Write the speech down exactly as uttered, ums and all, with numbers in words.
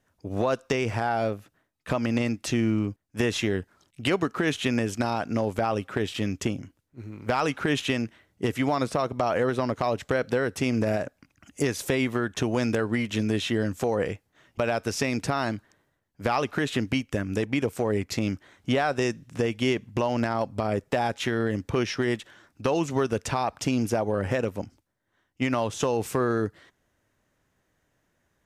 what they have coming into this year. Gilbert Christian is not no Valley Christian team. Mm-hmm. Valley Christian, if you want to talk about Arizona College Prep, they're a team that is favored to win their region this year in four A. But at the same time, Valley Christian beat them. They beat a four A team. Yeah, they they get blown out by Thatcher and Push Ridge. Those were the top teams that were ahead of them. You know, so for